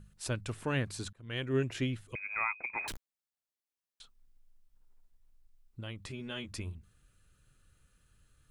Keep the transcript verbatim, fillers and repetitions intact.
sent to France as Commander-in-Chief of nineteen nineteen.